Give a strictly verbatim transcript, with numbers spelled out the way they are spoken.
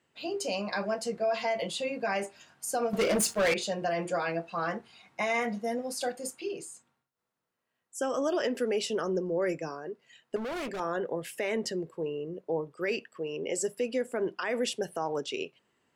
painting, I want to go ahead and show you guys some of the inspiration that I'm drawing upon, and then we'll start this piece. So a little information on the Morrigan. The Morrigan, or Phantom Queen, or Great Queen, is a figure from Irish mythology.